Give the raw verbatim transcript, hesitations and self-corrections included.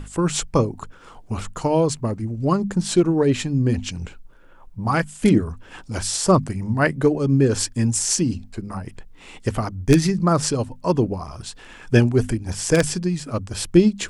first spoke was caused by the one consideration mentioned, my fear that something might go amiss in C tonight if I busied myself otherwise than with the necessities of the speech